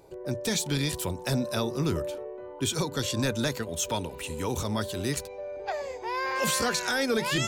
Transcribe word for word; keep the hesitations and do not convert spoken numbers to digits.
Een testbericht van N L Alert. Dus ook als je net lekker ontspannen op je yogamatje ligt... of straks eindelijk je